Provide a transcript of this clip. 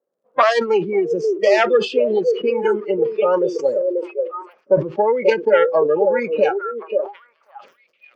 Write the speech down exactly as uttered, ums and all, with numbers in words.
finally he is establishing his kingdom in the promised land. But before we get there, a little recap.